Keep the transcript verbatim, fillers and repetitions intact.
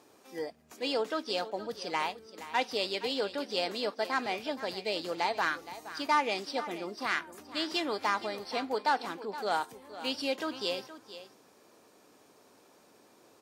子，唯有周姐红不起来，而且也唯有周姐没有和他们任何一位有来往，其他人却很融洽。林心如大婚全部到场祝贺，唯缺周姐